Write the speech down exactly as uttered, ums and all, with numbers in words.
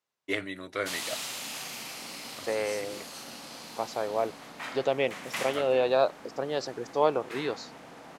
diez minutos de mi casa. No sé si... Pasa igual. Yo también, extraño de allá, extraño de San Cristóbal los ríos.